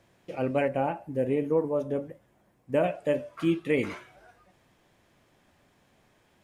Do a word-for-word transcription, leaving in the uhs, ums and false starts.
Alberta, the railroad was dubbed the Turkey Trail.